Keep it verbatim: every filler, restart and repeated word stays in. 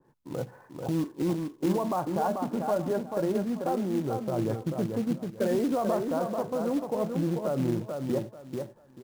Com um abacate tu fazia três vitaminas, sabe? Aqui tu precisa de três abacates para fazer um copo de vitamina.